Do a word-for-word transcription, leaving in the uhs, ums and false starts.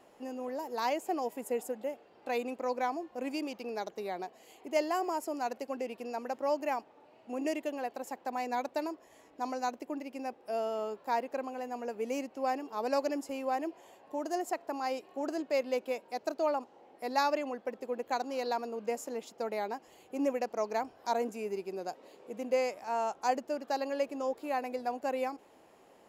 നിന്നുള്ള ലയസൺ ഓഫീസേഴ്സിൻ്റെ ട്രെയിനിങ് പ്രോഗ്രാമും review meeting നടത്തുകയാണ്. ഇതെല്ലാ മാസവും നടത്തിക്കൊണ്ടിരിക്കുന്ന നമ്മുടെ പ്രോഗ്രാം മുന്നൊരുക്കങ്ങൾ എത്ര ശക്തമായി നടത്തണം, നമ്മൾ നടത്തിക്കൊണ്ടിരിക്കുന്ന കാര്യക്രമങ്ങളെ നമ്മൾ വിലയിരുത്തുവാനും അവലോകനം ചെയ്യുവാനും കൂടുതൽ ശക്തമായി കൂടുതൽ പേരിലേക്ക് എത്രത്തോളം എല്ലാവരെയും ഉൾപ്പെടുത്തിക്കൊണ്ട് കടന്നു ചെല്ലാമെന്ന ഉദ്ദേശ ലക്ഷ്യത്തോടെയാണ് ഇന്നിവിടെ പ്രോഗ്രാം അറേഞ്ച് ചെയ്തിരിക്കുന്നത്. ഇതിൻ്റെ അടുത്തൊരു തലങ്ങളിലേക്ക് നോക്കുകയാണെങ്കിൽ നമുക്കറിയാം,